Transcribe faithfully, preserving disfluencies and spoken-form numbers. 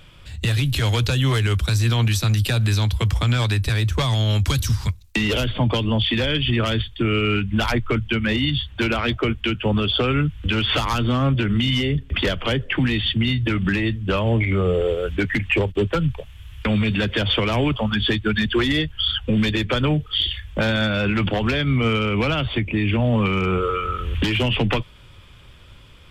Éric Retailleau est le président du syndicat des entrepreneurs des territoires en Poitou. Il reste encore de l'ensilage, il reste de la récolte de maïs, de la récolte de tournesol, de sarrasin, de millet, puis après tous les semis de blé, d'orge, de culture d'automne, quoi. On met de la terre sur la route, on essaye de nettoyer, on met des panneaux. Euh, le problème, euh, voilà, c'est que les gens, euh, les gens sont pas